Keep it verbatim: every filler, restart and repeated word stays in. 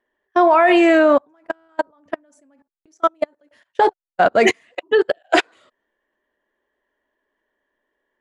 How are you? Oh my god, long time no see. I'm like, you saw me yet? Like, shut up. Like, just